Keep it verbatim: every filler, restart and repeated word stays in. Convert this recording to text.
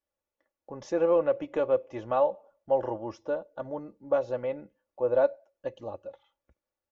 Conserva una pica baptismal molt robusta amb un basament quadrat equilàter.